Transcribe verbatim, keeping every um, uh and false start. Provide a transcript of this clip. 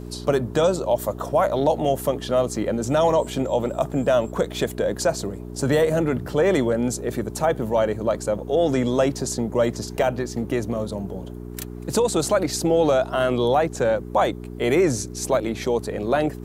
but it does offer quite a lot more functionality, and there's now an option of an up and down quick shifter accessory. So the eight hundred clearly wins if you're the type of rider who likes to have all the latest and greatest gadgets and gizmos on board. It's also a slightly smaller and lighter bike. It is slightly shorter in length,